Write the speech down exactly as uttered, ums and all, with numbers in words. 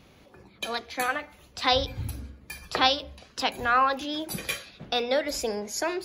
electronic, tight, tight technology, and noticing some